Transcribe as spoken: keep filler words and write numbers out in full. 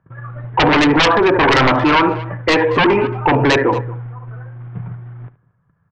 Como lenguaje de programación es Turing completo.